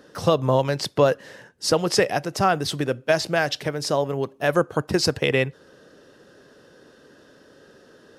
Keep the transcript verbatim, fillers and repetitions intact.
club moments, but some would say at the time this would be the best match Kevin Sullivan would ever participate in.